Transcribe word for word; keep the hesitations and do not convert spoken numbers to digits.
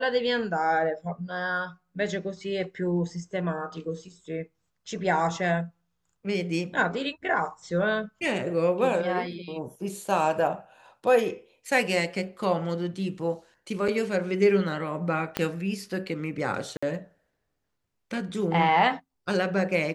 la devi andare. Fa, "Nah". Invece così è più sistematico, sì, sì, ci piace. Vedi? Ah, ti ringrazio, eh, Prego, che mi guarda, io hai... sono fissata. Poi sai che, che è comodo, tipo, ti voglio far vedere una roba che ho visto e che mi piace. T'aggiungo Eh? alla bacheca